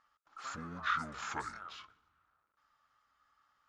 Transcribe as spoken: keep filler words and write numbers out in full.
Forge your fate.